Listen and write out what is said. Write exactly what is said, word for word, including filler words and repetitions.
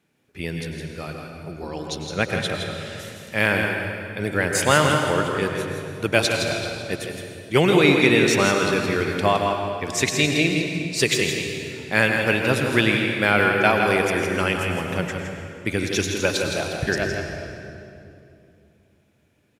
Europeans and they've got worlds and that kind of stuff. And in the Grand Slam, of course, it's the best of the best. It's, the only way you get in a slam is if you're at the top. If it's sixteen teams, sixteen. And, but it doesn't really matter that way if there's nine from one country, because it's just the best of the best, period.